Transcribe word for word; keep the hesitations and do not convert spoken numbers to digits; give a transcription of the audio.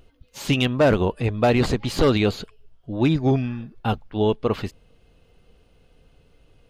Sin embargo, en varios episodios, Wiggum actuó profesionalmente.